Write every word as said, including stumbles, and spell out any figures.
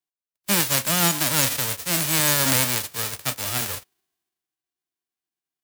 He was like, oh, I'm not really sure what's in here. Maybe it's worth a couple of hundred.